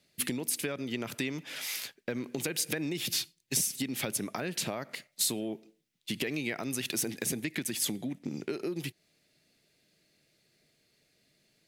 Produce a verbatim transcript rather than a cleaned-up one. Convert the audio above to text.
genutzt werden, je nachdem. Und selbst wenn nicht, ist jedenfalls im Alltag so die gängige Ansicht, es, es entwickelt sich zum Guten. Irgendwie